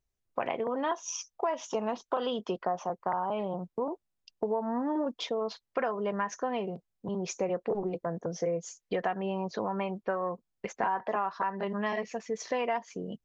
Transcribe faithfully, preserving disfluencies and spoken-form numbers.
por algunas cuestiones políticas acá en Perú, hubo muchos problemas con el Ministerio Público. Entonces, yo también en su momento estaba trabajando en una de esas esferas y